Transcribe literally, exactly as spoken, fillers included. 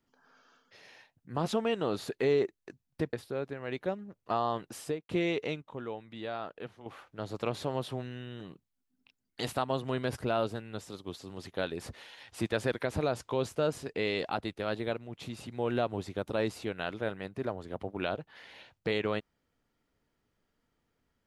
Más o menos, eh, te esto de Latinoamérica. Ah, sé que en Colombia, eh, uf, nosotros somos un, estamos muy mezclados en nuestros gustos musicales. Si te acercas a las costas, eh, a ti te va a llegar muchísimo la música tradicional, realmente, la música popular, pero